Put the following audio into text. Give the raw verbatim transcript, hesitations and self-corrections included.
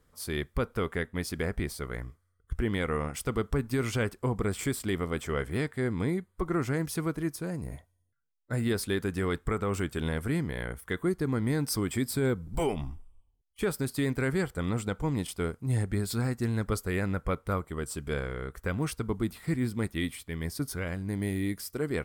под то, как мы себя описываем. К примеру, чтобы поддержать образ счастливого человека, мы погружаемся в отрицание. А если это делать продолжительное время, в какой-то момент случится бум! В частности, интровертам нужно помнить, что не обязательно постоянно подталкивать себя к тому, чтобы быть харизматичными, социальными и экстравертными.